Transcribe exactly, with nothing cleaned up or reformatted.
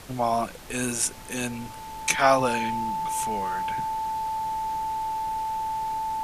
Grandma is in Callingford.